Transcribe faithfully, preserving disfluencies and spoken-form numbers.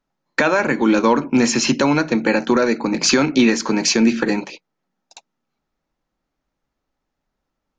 Cada regulador necesita una temperatura de conexión y desconexión diferente.